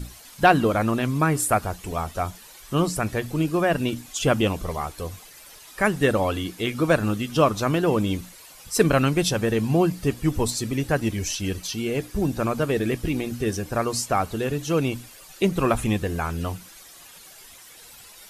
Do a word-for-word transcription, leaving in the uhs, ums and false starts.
Da allora non è mai stata attuata, nonostante alcuni governi ci abbiano provato. Calderoli e il governo di Giorgia Meloni sembrano invece avere molte più possibilità di riuscirci e puntano ad avere le prime intese tra lo Stato e le regioni entro la fine dell'anno.